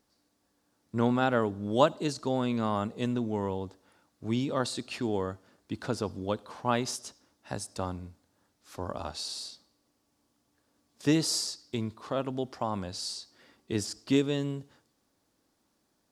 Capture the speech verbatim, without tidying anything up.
No matter what is going on in the world, we are secure because of what Christ has done for us. This incredible promise is given